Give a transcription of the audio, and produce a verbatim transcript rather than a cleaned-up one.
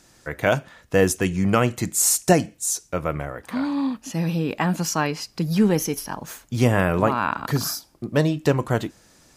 America, there's the United States of America. So he emphasized the U S itself. Yeah, like, because wow. many democratic